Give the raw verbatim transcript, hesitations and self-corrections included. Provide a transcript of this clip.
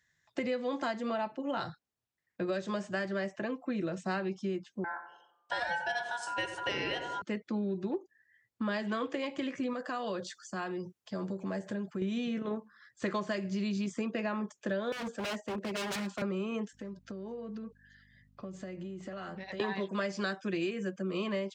Teria vontade de morar por lá. Eu gosto de uma cidade mais tranquila, sabe? Que, tipo, ter tudo, mas não tem aquele clima caótico, sabe? Que é um pouco mais tranquilo. Você consegue dirigir sem pegar muito trânsito, né? Sem pegar engarrafamento o tempo todo. Consegue, sei lá, tem um Verdade. pouco mais de natureza também, né?